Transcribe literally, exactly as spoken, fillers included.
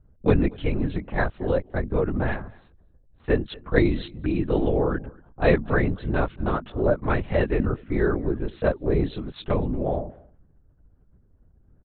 When the king is a Catholic, I go to Mass, since, praised be the Lord, I have brains enough not to let my head interfere with the set ways of a stone wall.